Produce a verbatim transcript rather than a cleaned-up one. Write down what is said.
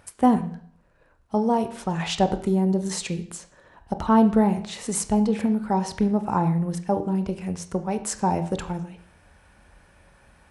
Then, a light flashed up at the end of the streets. A pine branch, suspended from a crossbeam of iron, was outlined against the white sky of the twilight.